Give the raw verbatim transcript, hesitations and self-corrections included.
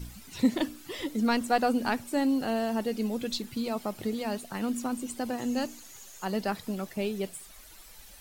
Ich meine, zweitausendachtzehn äh, hat er die MotoGP auf Aprilia als einundzwanzigster beendet. Alle dachten, okay, jetzt